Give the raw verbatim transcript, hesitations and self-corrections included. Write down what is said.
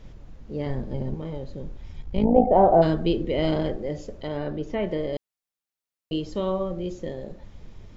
Yeah, yeah, mine also. And next, uh, uh, be, be, uh, there's, uh, beside the we saw this uh,